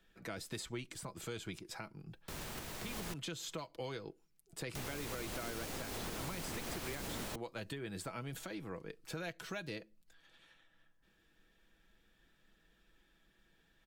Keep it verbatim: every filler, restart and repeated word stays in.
Guys, this week, it's not the first week it's happened. People from Just Stop Oil taking very, very direct action. And my instinctive reaction to what they're doing is that I'm in favour of it. To their credit,